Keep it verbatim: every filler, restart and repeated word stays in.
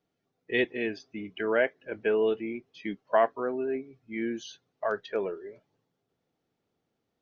It is the direct ability to properly use artillery.